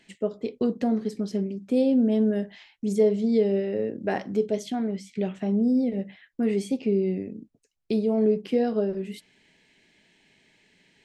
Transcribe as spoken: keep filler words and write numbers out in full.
je portais autant de responsabilités, même euh, vis-à-vis euh, bah, des patients, mais aussi de leur famille. Euh, moi, je sais que ayant le cœur euh,